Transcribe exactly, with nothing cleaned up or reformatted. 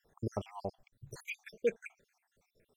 Not at all.